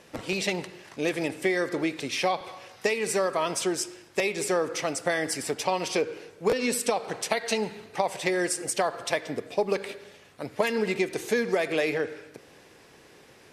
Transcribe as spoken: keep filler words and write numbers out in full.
Heating, living in fear of the weekly shop. They deserve answers. They deserve transparency. So, Taoiseach, will you stop protecting profiteers and start protecting the public? And when will you give the food regulator